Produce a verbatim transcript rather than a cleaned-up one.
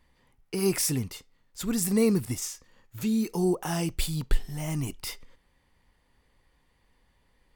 Excellent. So what is the name of this V O I P planet?